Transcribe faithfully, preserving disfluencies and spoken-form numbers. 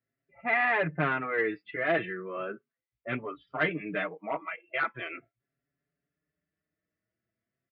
had found where his treasure was and was frightened at what might happen.